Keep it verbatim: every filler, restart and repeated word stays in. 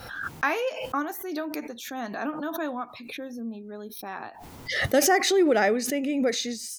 I honestly don't get the trend. I don't know if I want pictures of me really fat. That's actually what I was thinking, but she's